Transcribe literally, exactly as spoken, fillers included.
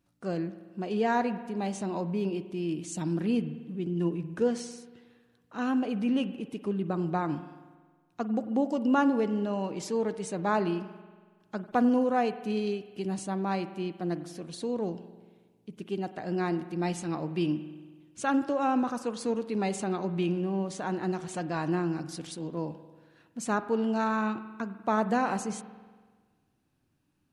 Kel, maiyarig ti may sang ubing iti samrid wenno igges. Ah, maidilig iti kulibangbang. Agbukbukod man wenno isuro ti sabali, agpanuray ti kinasamay ti panagsursuro, iti kinataengan iti maysa nga ubing. Saan to ah, makasursuro ti maysa nga ubing no saan ang nakasagana nga agsursuro? Masapul nga agpada asis